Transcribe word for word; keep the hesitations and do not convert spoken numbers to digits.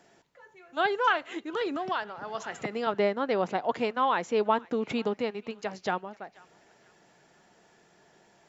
no you know I you know you know what or not I was like standing out there now they was like okay now I say one two three don't think anything just jump I was like